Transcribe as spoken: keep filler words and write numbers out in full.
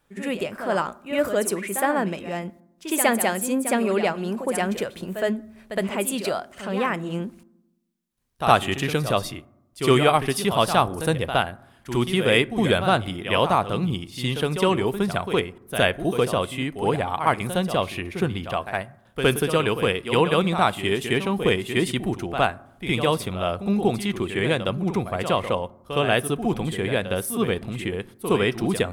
瑞典克朗，约合九十三万美元。这项奖金将由两名获奖者平分。本台记者唐亚宁。大学之声消息，九月二十七号下午三点半，主题为“不远万里，辽大等你”新生交流分享会在蒲河校区博雅二零三教室顺利召开。本次交流会由辽宁大学学生会学习部主办，并邀请了公共基础学院的穆仲怀教授和来自不同学院的四位同学作为主讲